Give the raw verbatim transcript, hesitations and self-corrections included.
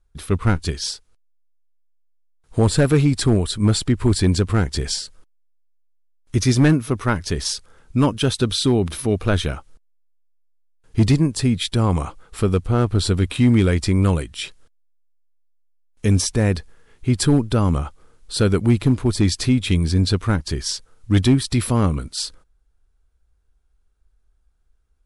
for practice. Whatever he taught must be put into practice. It is meant for practice, not just absorbed for pleasure. He didn't teach Dharma for the purpose of accumulating knowledge. Instead, he taught Dharma so that we can put his teachings into practice, reduce defilements,